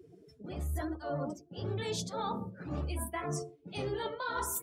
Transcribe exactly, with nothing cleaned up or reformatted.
with some old English talk. Who is that in the mask?